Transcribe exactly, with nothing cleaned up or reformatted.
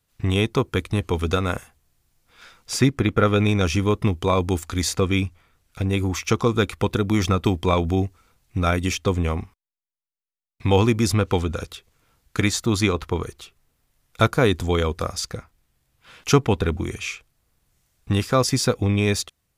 Nie je to pekne povedané? Si pripravený na životnú plavbu v Kristovi a nech už čokoľvek potrebuješ na tú plavbu, nájdeš to v ňom. Mohli by sme povedať, Kristus je odpoveď. Aká je tvoja otázka? Čo potrebuješ? Nechal si sa uniesť